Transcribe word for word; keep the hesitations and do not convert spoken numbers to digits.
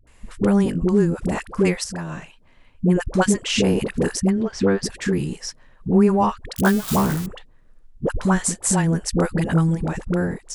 brilliant blue of that clear sky, in the pleasant shade of those endless rows of trees, where we walked unharmed, the placid silence broken only by the birds.